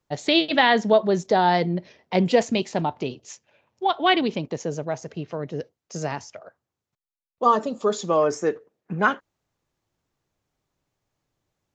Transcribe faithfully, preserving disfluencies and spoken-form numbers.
save as what was done and just make some updates. Why, why do we think this is a recipe for a di- disaster? Well, I think first of all is that not